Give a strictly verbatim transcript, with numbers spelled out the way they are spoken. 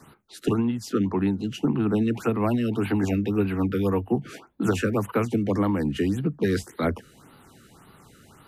stronnictwem politycznym, które nieprzerwanie od osiemdziesiątego dziewiątego roku zasiada w każdym parlamencie. I zwykle jest tak,